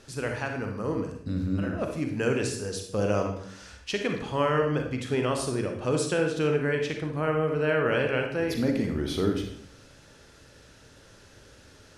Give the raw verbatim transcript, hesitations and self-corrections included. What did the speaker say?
that are having a moment. Mm-hmm. I don't know if you've noticed this, but um, chicken parm between Sausalito Posto is doing a great chicken parm over there, right? Aren't they? It's making a resurgence.